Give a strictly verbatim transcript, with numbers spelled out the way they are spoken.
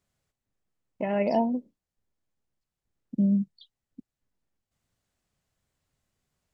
Trời ơi. Ừ.